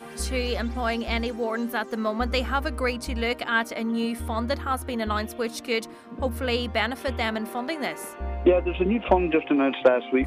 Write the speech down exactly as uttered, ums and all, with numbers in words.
to employing any wardens at the moment. They have agreed to look at a new fund that has been announced, which could hopefully benefit them in funding this. Yeah, there's a new fund just announced last week